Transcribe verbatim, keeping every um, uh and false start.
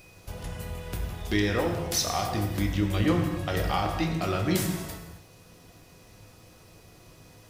Pero sa ating video ngayon ay ating alamin